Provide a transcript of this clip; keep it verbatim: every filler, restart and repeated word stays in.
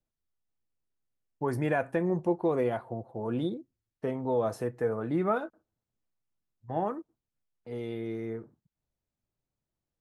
Pues mira, tengo un poco de ajonjolí, tengo aceite de oliva, limón, eh,